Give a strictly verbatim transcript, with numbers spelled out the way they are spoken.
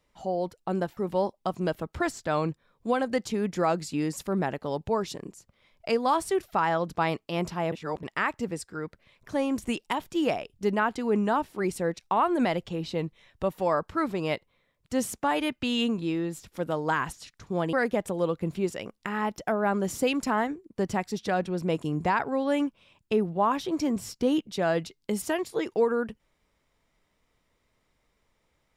hold on the approval of mifepristone, one of the two drugs used for medical abortions. A lawsuit filed by an anti-abortion activist group claims the F D A did not do enough research on the medication before approving it, despite it being used for the last twenty years. Where it gets a little confusing. At around the same time the Texas judge was making that ruling, a Washington state judge essentially ordered